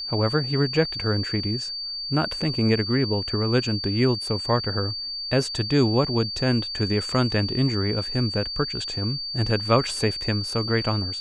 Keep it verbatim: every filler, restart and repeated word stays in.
However, he rejected her entreaties, not thinking it agreeable to religion to yield so far to her, as to do what would tend to the affront and injury of him that purchased him, and had vouchsafed him so great honors.